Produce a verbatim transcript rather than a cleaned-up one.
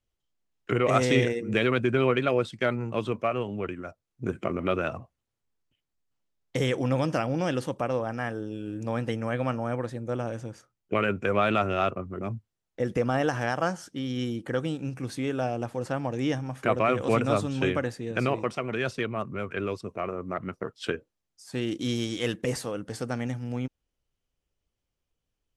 Pero así, Eh, ya que metiste el gorila, vos sí que han oso pardo o un gorila de espalda plateada. eh, Uno contra uno, el oso pardo gana el noventa y nueve coma nueve por ciento de las veces. Por el tema de las garras, ¿verdad? El tema de las garras y creo que inclusive la, la fuerza de mordida es más Capaz fuerte, de o si no, fuerza, son muy sí. Eh, parecidas, No, sí. fuerza mordida sí es más, el oso pardo es más mejor, sí. Sí, y el peso, el peso también es muy